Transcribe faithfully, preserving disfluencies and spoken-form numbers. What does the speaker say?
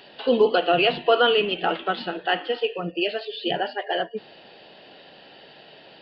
Les convocatòries poden limitar els percentatges i quanties associades a cada tipus.